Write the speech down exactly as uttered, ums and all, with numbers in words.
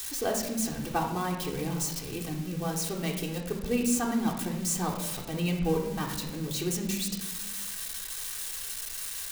was less concerned about my curiosity than he was for making a complete summing up for himself of any important matter in which he was interested.